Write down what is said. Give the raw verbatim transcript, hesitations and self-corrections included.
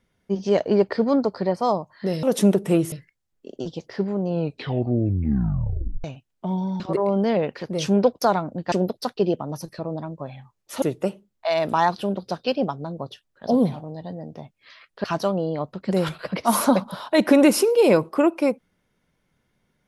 이게, 이제 그분도 그래서 네. 서로 중독돼 있어요. 이- 이게 그분이 결혼. 네, 어, 네. 결혼을 그 네. 중독자랑, 그러니까 중독자끼리 만나서 결혼을 한 거예요. 서질 때? 예, 마약 중독자끼리 만난 거죠. 그래서 어머. 결혼을 했는데 그 가정이 어떻게 네. 돌아가겠어요? 아니, 근데 신기해요. 그렇게